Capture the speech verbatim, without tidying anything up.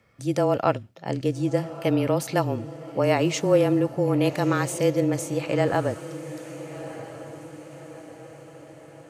الجديدة والأرض الجديدة كميراث لهم، ويعيشوا ويملكوا هناك مع السيد المسيح إلى الأبد.